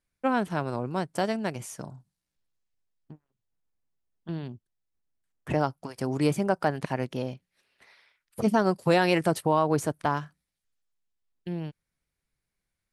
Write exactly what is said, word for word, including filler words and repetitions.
싫어하는 사람은 얼마나 짜증나겠어. 응. 응. 그래갖고 이제 우리의 생각과는 다르게 세상은 고양이를 더 좋아하고 있었다. 응.